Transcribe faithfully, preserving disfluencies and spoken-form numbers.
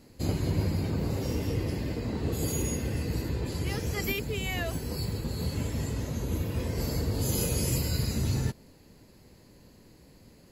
Use the D P U.